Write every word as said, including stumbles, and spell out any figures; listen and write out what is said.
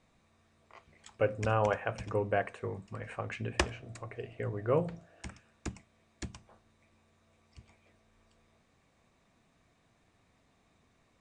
But now I have to go back to my function definition. Okay, here we go.